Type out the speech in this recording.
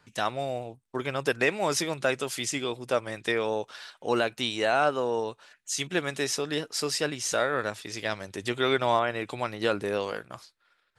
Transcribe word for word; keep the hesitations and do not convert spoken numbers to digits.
Estamos, porque no tenemos ese contacto físico justamente, o, o la actividad, o simplemente soli- socializar, ¿verdad? Físicamente. Yo creo que no va a venir como anillo al dedo vernos.